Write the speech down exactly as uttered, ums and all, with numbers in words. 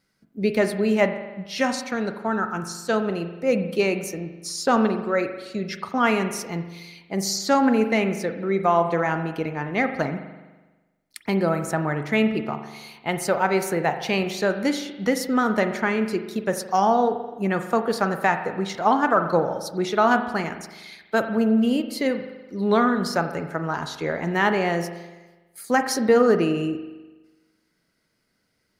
because we had just turned the corner on so many big gigs and so many great, huge clients and, and so many things that revolved around me getting on an airplane and going somewhere to train people. And so obviously that changed. So this, this month I'm trying to keep us all, you know, focused on the fact that we should all have our goals. We should all have plans, but we need to learn something from last year. And that is flexibility